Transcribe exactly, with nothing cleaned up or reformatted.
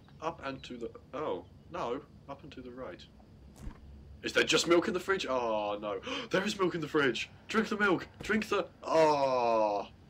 Up and to the... Oh, no. Up and to the right. Is there just milk in the fridge? Oh, no. There is milk in the fridge. Drink the milk. Drink the... Oh.